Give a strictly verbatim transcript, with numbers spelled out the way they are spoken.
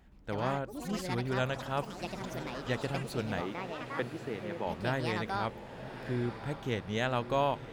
แต่ว่านี่สวยอยู่แล้วนะครับอยากจะทำส่วนไหนอยากจะทำส่วนไหนเป็นพิเศษเนี่ยบอกได้เลยนะครับคือแพ็กเกจนี้เราก็